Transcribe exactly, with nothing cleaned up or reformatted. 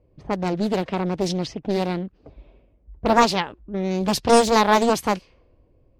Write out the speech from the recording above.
estat del vidre, que ara mateix no sé qui eren. Però vaja, després la ràdio ha estat